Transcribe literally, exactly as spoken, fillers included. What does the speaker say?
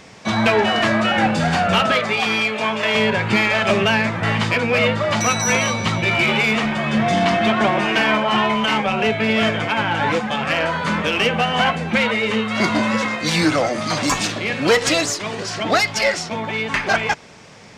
My baby wanted a Cadillac, and with my friends to get in. So from now on I'm living high if I have to live on credit. You don't mean witches? Witches?